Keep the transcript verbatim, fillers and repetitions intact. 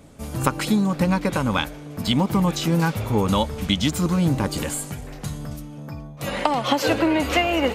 作品を手掛けたのは地元の中学校の美術部員たちです。あ、発色めっちゃいいで